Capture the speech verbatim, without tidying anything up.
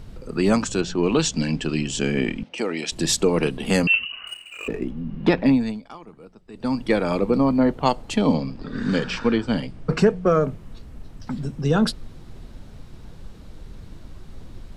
the youngsters who are listening to these uh, curious, distorted hymns uh, get anything out of it that they don't get out of an ordinary pop tune. Mitch, what do you think? Kip, uh, the, the youngsters